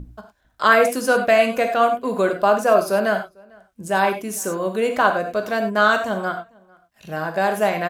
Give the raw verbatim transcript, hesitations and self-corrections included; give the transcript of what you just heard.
आयज तुजो bank account उगडपाक जावचो ना. जाय तीं सगळीं कागदपत्रां नात हांगां. रागार जायनाका.